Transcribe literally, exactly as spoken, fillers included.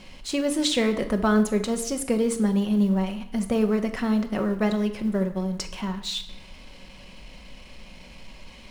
She was assured that the bonds were just as good as money anyway, as they were the kind that were readily convertible into cash.